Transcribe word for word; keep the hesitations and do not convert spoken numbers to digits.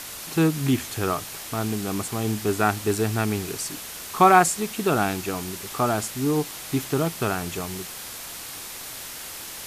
لیفت تراک. من نمیدونم، مثلا این به ذهن به ذهنم این رسید. کار اصلی کی داره انجام میده؟ کار اصلی رو لیفت تراک داره انجام میده.